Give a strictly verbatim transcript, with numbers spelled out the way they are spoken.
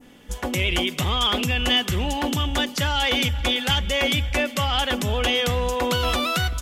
तेरी भांग ने धूम मचाई, पिला दे एक बार भोले ओ।